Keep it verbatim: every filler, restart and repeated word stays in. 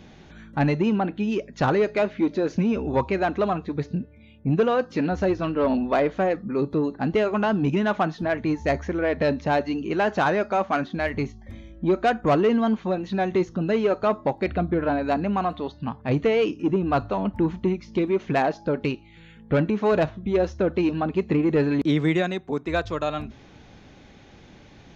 అనేది మనకి చాలా యొక్క ఫీచర్స్ని ఒకే దాంట్లో మనకు చూపిస్తుంది. ఇందులో చిన్న సైజ్ ఉండడం, వైఫై, బ్లూటూత్, అంతేకాకుండా మిగిలిన ఫంక్షనాలిటీస్, యాక్సిలరేటర్, ఛార్జింగ్, ఇలా చాలా యొక్క ఫంక్షనాలిటీస్, ఈ యొక్క ట్వెల్వ్ ఇన్ వన్ ఫంక్షనాలిటీస్ కింద ఈ యొక్క పాకెట్ కంప్యూటర్ అనే దాన్ని మనం చూస్తున్నాం. అయితే ఇది మొత్తం two fifty six KB flash తోటి ట్వంటీ ఫోర్ ఎఫ్పిఎస్ తోటి మనకి త్రీ డీ రిజల్యూషన్. ఈ వీడియోని పూర్తిగా చూడాలని